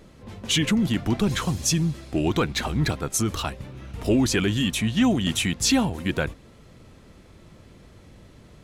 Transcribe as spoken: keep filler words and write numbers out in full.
始终以不断创新、不断成长的姿态，谱写了一曲又一曲教育的